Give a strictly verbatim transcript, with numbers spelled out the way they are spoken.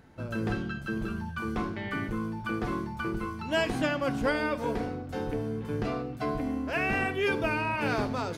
Next time I travel and you by my